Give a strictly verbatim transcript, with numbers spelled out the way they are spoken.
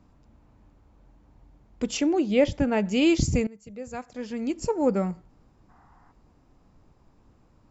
почему ешь ты надеешься и на тебе завтра жениться буду